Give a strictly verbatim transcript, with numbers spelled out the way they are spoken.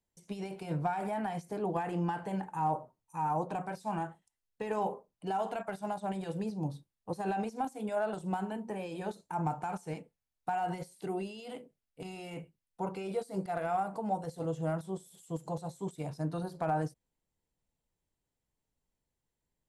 pide que vayan a este lugar y maten a, a otra persona, pero la otra persona son ellos mismos. O sea, la misma señora los manda entre ellos a matarse para destruir, eh, porque ellos se encargaban como de solucionar sus, sus cosas sucias. Entonces, para destruir